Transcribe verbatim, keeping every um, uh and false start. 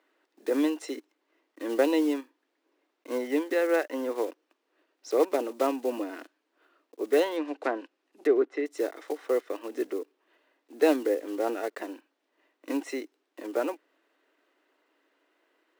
Dɛm nti, mba n'enyim. Nyiyim biara nyi hɔ. Sɛ ɔba no bambɔ mu a, obiara nyi ho kwan dɛ otiatia afofor fahodzi do dɛ mbrɛ mbara no aka no. Ntsi mbra no